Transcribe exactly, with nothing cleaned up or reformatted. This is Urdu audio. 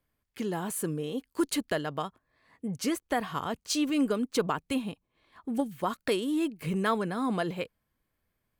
کلاس میں کچھ طلبہ جس طرح چیونگ گم چباتے ہیں وہ واقعی ایک گھناؤنا عمل ہے۔